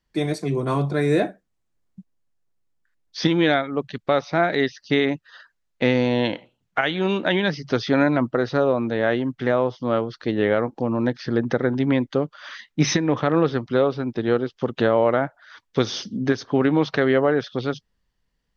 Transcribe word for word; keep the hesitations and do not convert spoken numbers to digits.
¿Tienes alguna otra idea? Sí, mira, lo que pasa es que eh, hay un, hay una situación en la empresa donde hay empleados nuevos que llegaron con un excelente rendimiento y se enojaron los empleados anteriores porque ahora pues descubrimos que había varias cosas